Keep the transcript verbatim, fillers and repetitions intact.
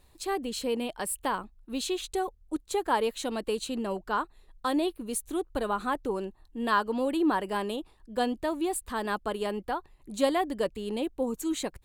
च्या दिशेने असता विशिष्ट उच्च कार्यक्षमतेची नौका अनेक विस्तृत प्रवाहांतून नागमोडी मार्गाने गंतव्यस्थानापर्यंत जलद गतीने पोहचू शकते.